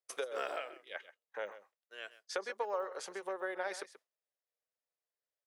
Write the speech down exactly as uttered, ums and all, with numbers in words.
the yeah. yeah. yeah. Some people are some people are very nice.